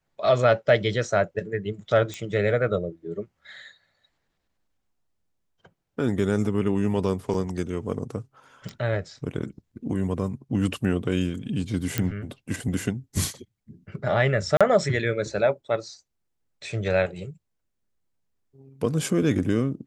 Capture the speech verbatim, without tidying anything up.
Bazı hatta gece saatlerinde diyeyim bu tarz düşüncelere de dalabiliyorum. Yani genelde böyle uyumadan falan geliyor bana da. Evet. Böyle uyumadan uyutmuyor da iyi, iyice Hı düşün hı. düşün düşün. Aynen. Sana nasıl geliyor mesela bu tarz düşünceler diyeyim? Bana şöyle geliyor.